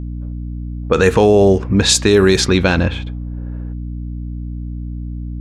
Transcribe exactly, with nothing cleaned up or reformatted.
but they've all mysteriously vanished.